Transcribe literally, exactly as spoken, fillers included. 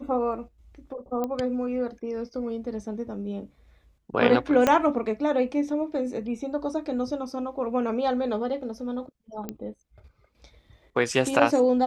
Por favor, por favor, porque es muy divertido, esto es muy interesante también. Por Bueno, pues explorarlo, porque claro, hay que estamos pens- diciendo cosas que no se nos han ocurrido, bueno, a mí al menos, varias que no se me han ocurrido antes. pues ya Pido estás. segunda